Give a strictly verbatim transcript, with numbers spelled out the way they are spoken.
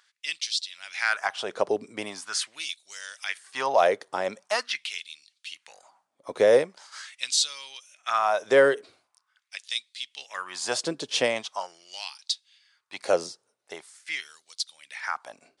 interesting. I've had actually a couple meetings this week where I feel like I am educating people, okay? And so uh, there, I think people are resistant to change a lot because they fear what's going to happen.